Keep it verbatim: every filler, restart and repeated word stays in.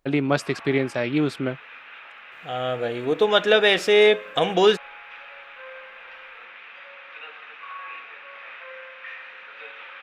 वाली मस्त एक्सपीरियंस आएगी उसमें। हाँ भाई, वो तो मतलब ऐसे हम बोल